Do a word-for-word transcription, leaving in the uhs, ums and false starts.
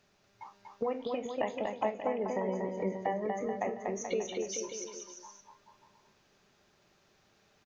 One key aspect of pipeline design is balancing pipeline stages.